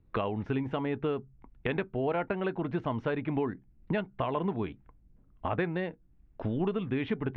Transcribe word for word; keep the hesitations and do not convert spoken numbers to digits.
Counselling സമയത്ത് എൻ്റെ പോരാട്ടങ്ങളെക്കുറിച്ച് സംസാരിക്കുമ്പോൾ ഞാൻ തളർന്നുപോയി. അതെന്നെ കൂടുതൽ ദേഷ്യപ്പെടുത്തി.